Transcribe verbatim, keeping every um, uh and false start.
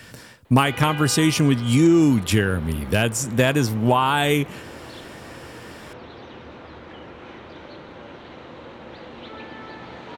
my conversation with you, Jeremy. That's that is why.